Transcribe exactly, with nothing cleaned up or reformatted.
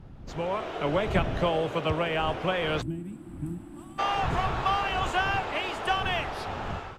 It's more a wake-up call for the Real players, maybe. Oh, from miles out, he's done it!